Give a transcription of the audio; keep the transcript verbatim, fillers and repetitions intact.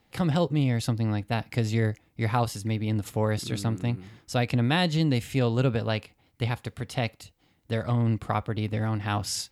come help me or something like that, because your your house is maybe in the forest or something. Mm. So I can imagine they feel a little bit like they have to protect their own property, their own house,